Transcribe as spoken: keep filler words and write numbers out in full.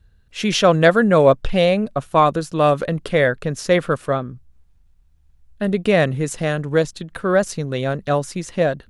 She shall never know a pang a father's love and care can save her from." And again his hand rested caressingly on Elsie's head.